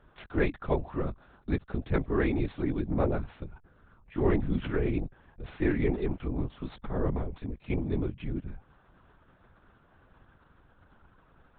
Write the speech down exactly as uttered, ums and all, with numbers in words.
the great conqueror, lived contemporaneously with Manasseh, during whose reign Assyrian influence was paramount in the kingdom of Judah.